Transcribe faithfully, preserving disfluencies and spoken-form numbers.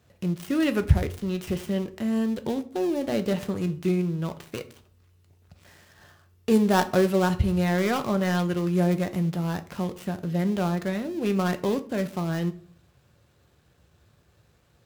intuitive approach to nutrition, and also where they definitely do not fit. In that overlapping area on our little yoga and diet culture Venn diagram, we might also find